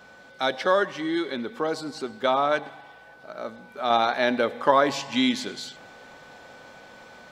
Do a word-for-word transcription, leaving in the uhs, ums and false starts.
I charge you in the presence of God uh, uh, and of Christ Jesus,